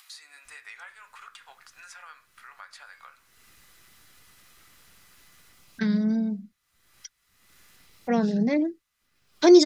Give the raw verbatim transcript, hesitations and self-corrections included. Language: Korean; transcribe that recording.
수 있는데 내가 알기로는 그렇게 먹는 사람은 별로 많지 않을걸? 음, 그러면은 편의점